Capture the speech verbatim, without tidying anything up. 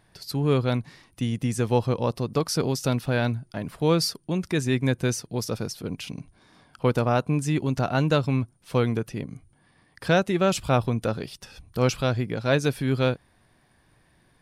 Zuhörern, die diese Woche orthodoxe Ostern feiern, ein frohes und gesegnetes Osterfest wünschen. Heute erwarten Sie unter anderem folgende Themen: kreativer Sprachunterricht, deutschsprachige Reiseführer,